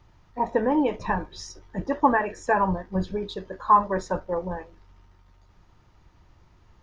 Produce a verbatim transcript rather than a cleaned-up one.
After many attempts, a diplomatic settlement was reached at the Congress of Berlin.